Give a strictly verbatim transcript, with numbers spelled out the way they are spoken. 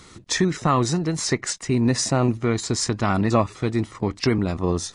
two thousand sixteen Nissan Versa sedan is offered in four trim levels.